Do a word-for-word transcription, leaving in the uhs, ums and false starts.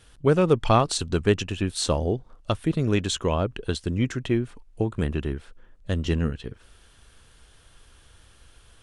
whether the parts of the vegetative soul are fittingly described as the nutritive, augmentative, and generative.